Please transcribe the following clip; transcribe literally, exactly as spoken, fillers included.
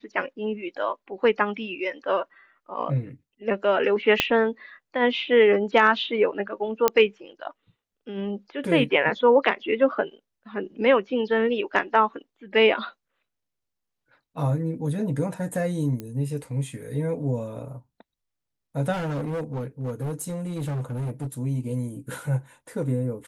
只讲英语的，不会当地语言的呃、嗯、那个留学生，但是人家是有那个工作背景的。嗯，就这一点来说，我感觉就很很没有竞争力，我感到很自卑啊。啊，你我觉得你不用太在意你的那些同学，因为我啊，当然了，因为我我的经历上可能也不足以给你一个特别有